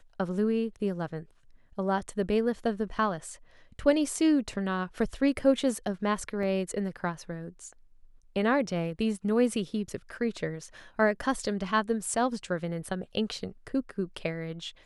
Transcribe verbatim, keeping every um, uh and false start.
of Louis the Eleventh. Allot to the bailiff of the palace twenty sous tournois for three coaches of masquerades in the crossroads. In our day, these noisy heaps of creatures are accustomed to have themselves driven in some ancient cuckoo carriage